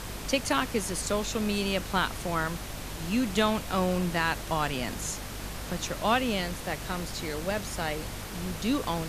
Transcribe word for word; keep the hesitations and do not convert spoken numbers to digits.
TikTok is a social media platform. You don't own that audience, but your audience that comes to your website, you do own